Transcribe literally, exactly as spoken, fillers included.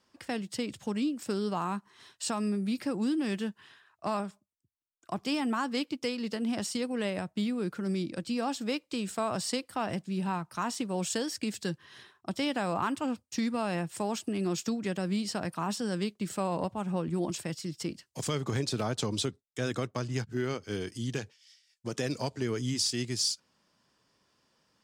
kvalitets proteinfødevarer, som vi kan udnytte, og Og det er en meget vigtig del i den her cirkulære bioøkonomi, og de er også vigtige for at sikre, at vi har græs i vores sædskifte. Og det er der jo andre typer af forskning og studier, der viser, at græsset er vigtigt for at opretholde jordens fertilitet. Og før vi går hen til dig, Tom, så gad jeg godt bare lige at høre, uh, Ida, hvordan oplever I S I G G E S